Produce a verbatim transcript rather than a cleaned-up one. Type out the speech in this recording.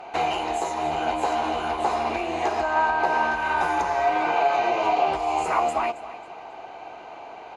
Sounds like